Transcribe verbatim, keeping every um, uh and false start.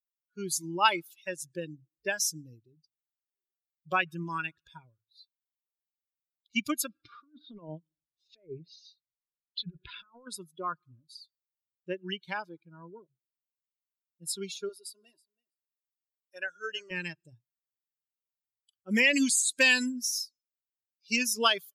whose life has been decimated by demonic powers. He puts a personal face to the powers of darkness that wreak havoc in our world. And so he shows us a man, and a hurting man at that. A man who spends his life